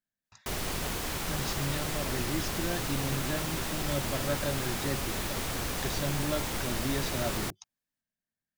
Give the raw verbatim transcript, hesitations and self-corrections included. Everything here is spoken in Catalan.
Ensenyem el registre i mengem una barreta energètica, que sembla que el dia serà dur.